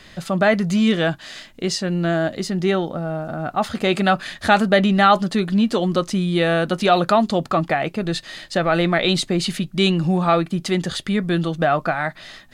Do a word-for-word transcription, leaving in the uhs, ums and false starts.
Van beide dieren is een, uh, is een deel uh, afgekeken. Nou gaat het bij die naald natuurlijk niet om dat die, uh, dat die alle kanten op kan kijken. Dus ze hebben alleen maar één specifiek ding. Hoe hou ik die twintig spierbundels bij elkaar?